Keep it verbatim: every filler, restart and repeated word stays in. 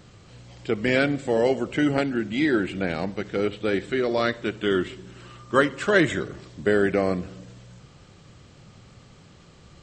to men for over two hundred years now because they feel like that there's great treasure buried on